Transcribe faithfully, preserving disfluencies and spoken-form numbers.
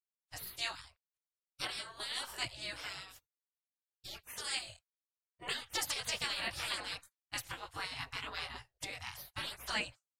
a ceiling. And I love that you have actually not just articulated helix, that's probably a better way to do this, but actually